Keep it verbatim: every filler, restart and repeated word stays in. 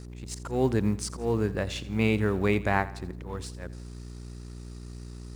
She scolded and scolded as she made her way back to the doorstep.